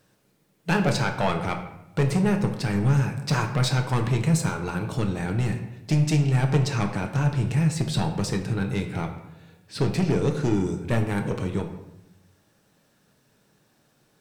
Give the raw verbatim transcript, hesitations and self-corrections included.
ด้านประชากรครับเป็นที่น่าตกใจว่าจากประชากรเพียงแค่สามล้านคนแล้วเนี่ยจริงๆแล้วเป็นชาวกาตาร์เพียงแค่ สิบสองเปอร์เซ็นต์ เท่านั้นเองครับส่วนที่เหลือก็คือแรงงานอพยพ